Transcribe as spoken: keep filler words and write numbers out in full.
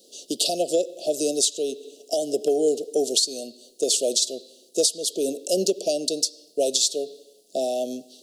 You cannot have the industry on the board overseeing this register. This must be an independent register. Um,